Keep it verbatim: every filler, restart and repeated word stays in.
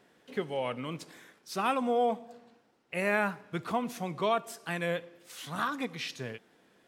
geworden. Und Salomo, er bekommt von Gott eine Frage gestellt.